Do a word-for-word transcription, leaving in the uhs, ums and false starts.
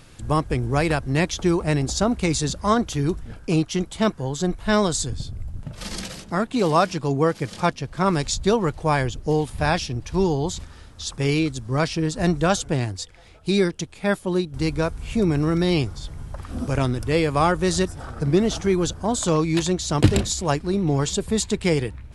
bumping right up next to, and in some cases onto, ancient temples and palaces. Archaeological work at Pachacamac still requires old-fashioned tools, spades, brushes, and dustpans, here to carefully dig up human remains. But on the day of our visit, the ministry was also using something slightly more sophisticated.